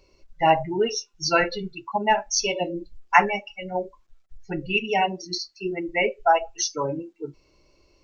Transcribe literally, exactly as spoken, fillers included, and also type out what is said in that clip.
Dadurch sollten die kommerzielle Anerkennung von Debian-Systemen weltweit beschleunigt und